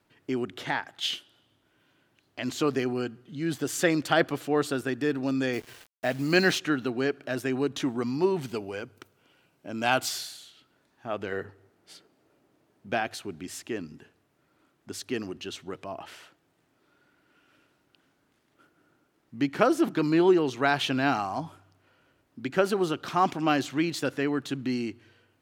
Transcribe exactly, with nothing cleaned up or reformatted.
it would catch. And so they would use the same type of force as they did when they administered the whip as they would to remove the whip. And that's how their backs would be skinned. The skin would just rip off. Because of Gamaliel's rationale, because it was a compromise reached that they were to be